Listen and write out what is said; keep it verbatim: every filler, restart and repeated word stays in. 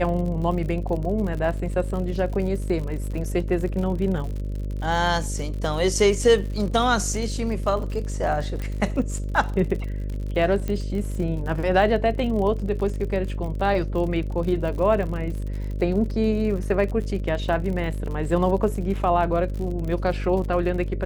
é um nome bem comum, né? Dá a sensação de já conhecer, mas tenho certeza que não vi, não. Ah, sim. Então, esse aí você então assiste e me fala o que, que você acha. Eu quero saber. Quero assistir, sim. Na verdade, até tem um outro depois que eu quero te contar. Eu tô meio corrida agora, mas tem um que você vai curtir, que é A Chave Mestra. Mas eu não vou conseguir falar agora que o meu cachorro tá olhando aqui pra